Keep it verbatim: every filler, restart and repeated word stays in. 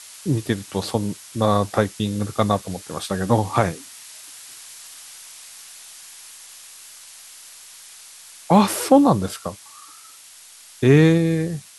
見てるとそんなタイピングかなと思ってましたけど、はい。あ、そうなんですか。ええー。